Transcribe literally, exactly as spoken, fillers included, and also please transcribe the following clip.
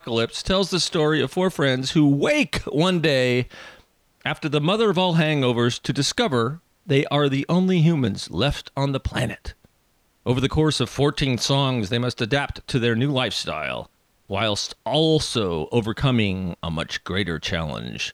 Apocalypse tells the story of four friends who wake one day after the mother of all hangovers to discover they are the only humans left on the planet. Over the course of fourteen songs, they must adapt to their new lifestyle, whilst also overcoming a much greater challenge.